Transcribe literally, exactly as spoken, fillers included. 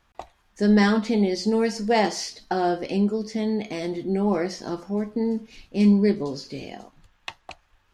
The mountain is northwest of Ingleton and north of Horton in Ribblesdale.